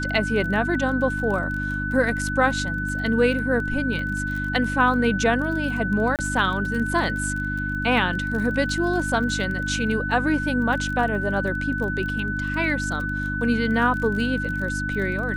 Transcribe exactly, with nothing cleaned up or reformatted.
as he had never done before, her expressions and weighed her opinions, and found they generally had more sound than sense, and her habitual assumption that she knew everything much better than other people became tiresome when he did not believe in her superiority.